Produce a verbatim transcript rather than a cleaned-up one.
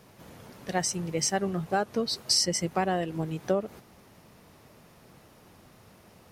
Tras ingresar unos datos, se separa del monitor.